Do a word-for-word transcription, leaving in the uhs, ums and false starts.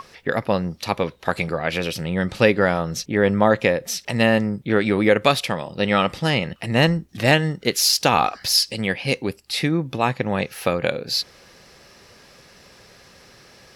You're up on top of parking garages or something. You're in playgrounds. You're in markets. And then you're, you're, you're at a bus terminal. Then you're on a plane. And then, then it stops and you're hit with two black and white photos.